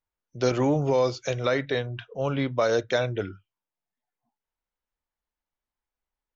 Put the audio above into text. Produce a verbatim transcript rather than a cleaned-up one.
The room was enlightened only by a candle.